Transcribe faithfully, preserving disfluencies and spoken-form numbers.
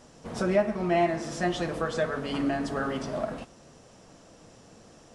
So The Ethical Man is essentially the first ever vegan menswear retailer.